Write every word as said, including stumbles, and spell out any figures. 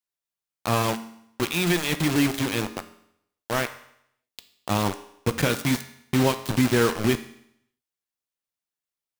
Um, but even if he leaves you in, right? Um, because he he wants to be there with you.